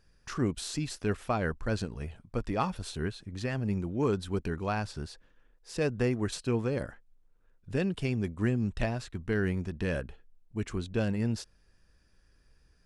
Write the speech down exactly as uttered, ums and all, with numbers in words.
Troops ceased their fire presently, but the officers, examining the woods with their glasses, said they were still there. Then came the grim task of burying the dead, which was done in